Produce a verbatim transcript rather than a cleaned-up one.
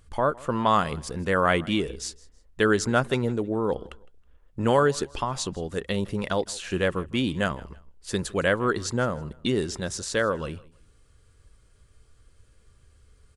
Apart from minds and their ideas, there is nothing in the world, nor is it possible that anything else should ever be known, since whatever is known is necessarily